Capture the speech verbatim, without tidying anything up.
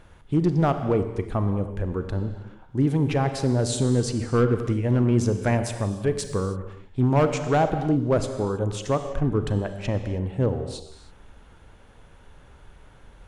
He did not wait the coming of Pemberton. Leaving Jackson as soon as he heard of the enemy's advance from Vicksburg, he marched rapidly westward and struck Pemberton at Champion Hills.